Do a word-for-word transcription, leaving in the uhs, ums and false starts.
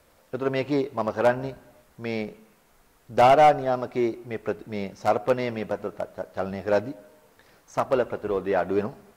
එතකොට මේකේ මම කරන්නේ මේ ධාරා නියාමකයේ මේ මේ සර්පණය මේ පැත්තට චලනය කරද්දී සපල ප්‍රතිරෝධය අඩු වෙනවා.